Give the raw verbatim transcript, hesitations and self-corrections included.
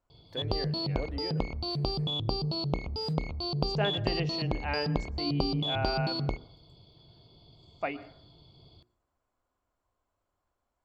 Ten years. Yeah. What do you know? Standard edition and the um, fight